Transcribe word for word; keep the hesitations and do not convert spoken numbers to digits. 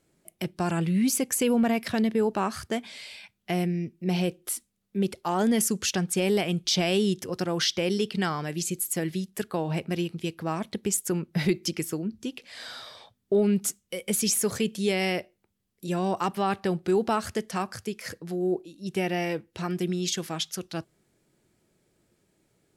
eine Paralyse gesehen, die man beobachten konnte. Ähm, man hat mit allen substanziellen Entscheidungen oder auch Stellungnahmen, wie es jetzt weitergehen soll, hat man irgendwie gewartet bis zum heutigen Sonntag. Und es ist so ein bisschen die ja, Abwarten- und Beobachten-Taktik, die in dieser Pandemie schon fast zur Tradition